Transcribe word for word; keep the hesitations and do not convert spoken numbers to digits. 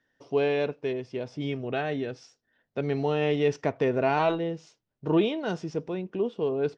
fuertes y así, murallas, también muelles, catedrales, ruinas, si se puede incluso. Es